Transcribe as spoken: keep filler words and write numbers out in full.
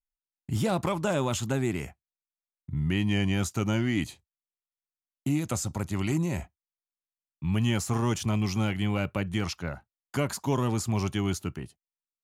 Я оправдаю ваше доверие». «Меня не остановить». «И это сопротивление?» «Мне срочно нужна огневая поддержка. Как скоро вы сможете выступить?»